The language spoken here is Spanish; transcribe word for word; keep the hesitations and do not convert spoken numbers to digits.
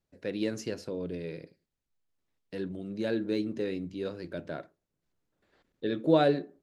experiencia sobre el Mundial veinte veintidós de Qatar, el cual